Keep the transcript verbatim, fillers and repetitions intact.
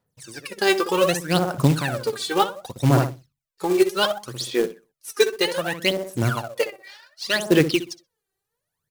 続けたいところですが、今回の特集はここまで。今月は特集、作って食べてつながって、シェアするキッチン。